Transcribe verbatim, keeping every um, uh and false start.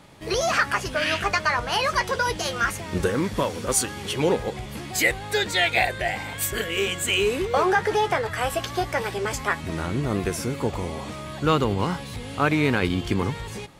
リー博士という方からメールが届いています。電波を出す生き物？ジェットジャガーだ。ついぜ。音楽データの解析結果が出ました。何なんですここ。ラドンはありえない生き物？